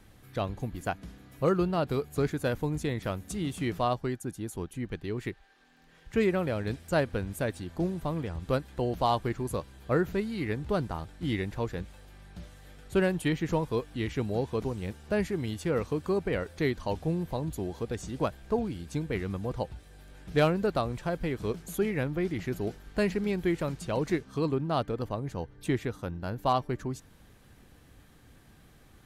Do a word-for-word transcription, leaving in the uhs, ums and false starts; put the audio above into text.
掌控比赛，而伦纳德则是在锋线上继续发挥自己所具备的优势，这也让两人在本赛季攻防两端都发挥出色，而非一人断档一人超神。虽然爵士双核也是磨合多年，但是米切尔和戈贝尔这套攻防组合的习惯都已经被人们摸透。两人的挡拆配合虽然威力十足，但是面对上乔治和伦纳德的防守却是很难发挥出